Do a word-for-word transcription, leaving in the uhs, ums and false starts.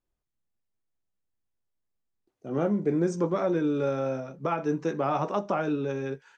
تمام. بالنسبة بقى لل بعد انت بقى هتقطع ال-